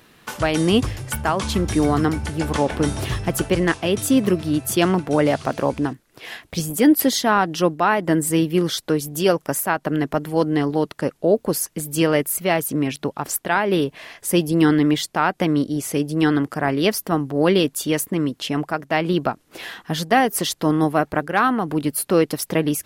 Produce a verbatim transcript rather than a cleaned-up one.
войны стал чемпионом Европы. А теперь на эти и другие темы более подробно. Президент США Джо Байден заявил, что сделка с атомной подводной лодкой «Окус» сделает связи между Австралией, Соединенными Штатами и Соединенным Королевством более тесными, чем когда-либо. Ожидается, что новая программа будет стоить австралийским